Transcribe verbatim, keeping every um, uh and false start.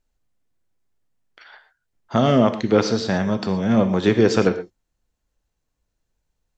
हाँ, आपकी बात से सहमत हूँ मैं, और मुझे भी ऐसा लग